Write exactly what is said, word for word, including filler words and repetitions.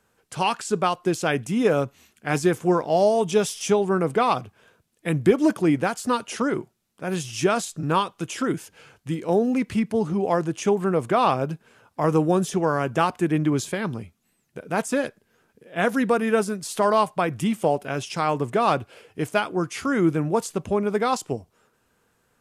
talks about this idea as if we're all just children of God. And biblically, that's not true. That is just not the truth. The only people who are the children of God are the ones who are adopted into his family. That's it. Everybody doesn't start off by default as child of God. If that were true, then what's the point of the gospel?